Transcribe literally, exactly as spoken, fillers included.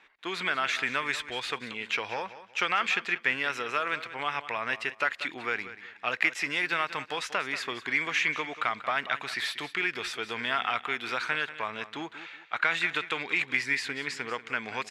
Tu sme našli nový spôsob niečoho, čo nám šetrí peniaze a zároveň to pomáha planete, tak ti uverím. Ale keď si niekto na tom postaví svoju greenwashingovú kampaň, ako si vstúpili do svedomia a ako idú zachraňovať planetu a každý, kto tomu ich biznisu, nemyslím ropnému, hoci